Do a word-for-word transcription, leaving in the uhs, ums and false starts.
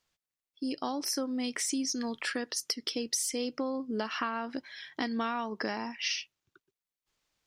He also makes seasonal trips to Cape Sable, Le Havre and Marl Gash.